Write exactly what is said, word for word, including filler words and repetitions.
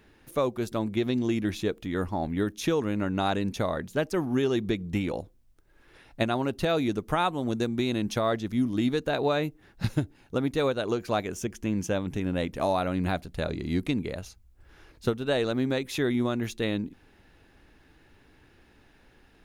focused on giving leadership to your home. Your children are not in charge. That's a really big deal. And I want to tell you, the problem with them being in charge, if you leave it that way, let me tell you what that looks like at sixteen, seventeen, and eighteen. Oh, I don't even have to tell you. You can guess. So today, let me make sure you understand.